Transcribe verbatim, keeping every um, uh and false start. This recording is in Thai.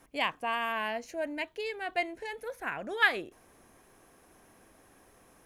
อยากจะชวนแม็กกี้มาเป็นเพื่อนเจ้าสาวด้วย